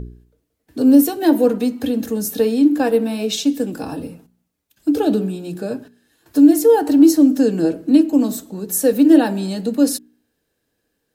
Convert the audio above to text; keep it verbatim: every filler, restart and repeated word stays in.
Dumnezeu mi-a vorbit printr-un străin care mi-a ieșit în cale. Într-o duminică, Dumnezeu a trimis un tânăr necunoscut să vină la mine după